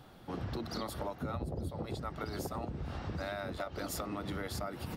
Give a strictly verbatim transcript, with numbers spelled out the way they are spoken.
Tudo que nós colocamos, principalmente na preleção, né, já pensando no adversário que